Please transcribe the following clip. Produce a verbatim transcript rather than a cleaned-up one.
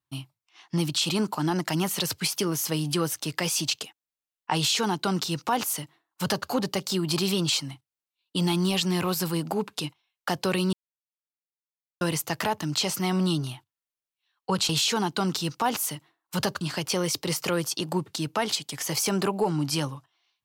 На вечеринку она, наконец, распустила свои идиотские косички. А еще на тонкие пальцы, вот откуда такие у деревенщины, и на нежные розовые губки, которые не аристократам честное мнение. Очень еще на тонкие пальцы, вот так не хотелось пристроить и губки, и пальчики к совсем другому делу,